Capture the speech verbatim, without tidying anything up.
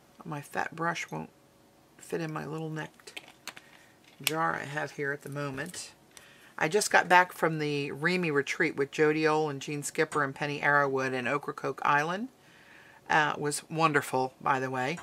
My fat brush won't fit in my little necked jar I have here at the moment. I just got back from the Remy retreat with Jody Ole and Jean Skipper and Penny Arrowwood in Ocracoke Island. Uh, it was wonderful, by the way.